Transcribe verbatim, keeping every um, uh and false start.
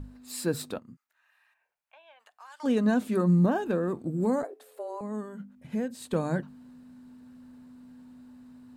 system. And oddly enough, your mother worked for Head Start